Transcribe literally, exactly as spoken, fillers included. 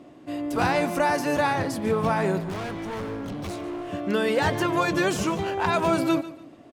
Твои фразы разбивают мой пульс, но я тобой дышу, а воздух